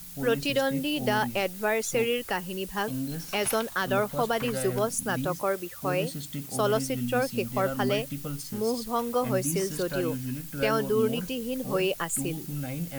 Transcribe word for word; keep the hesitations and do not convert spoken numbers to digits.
প্ৰতিদ্বন্দ্বী দ্য এডভাৰ্চেৰীৰ কাহিনীভাগ এজন আদৰ্শবাদী যুৱ স্নাতকৰ বিষয়ে চলচ্চিত্ৰৰ শেষৰ ফালে মোহভংগ হৈছিল যদিও তেওঁ দুৰ্নীতিহীন হৈয়ে আছিল।